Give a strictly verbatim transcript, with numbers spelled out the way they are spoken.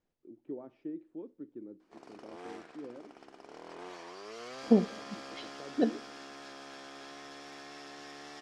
o que eu achei que fosse, porque na descrição tava falando que era.